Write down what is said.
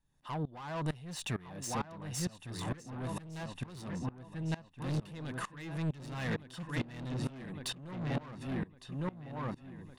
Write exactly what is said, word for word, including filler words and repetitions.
How wild a history, I said to myself, is written within that bosom. Within that bosom came a craving desire to keep the man in view, to know more of you, to know more of you.